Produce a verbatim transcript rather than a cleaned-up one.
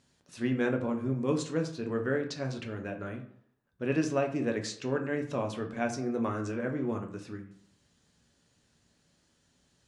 The three men upon whom most rested were very taciturn that night, but it is likely that extraordinary thoughts were passing in the minds of every one of the three.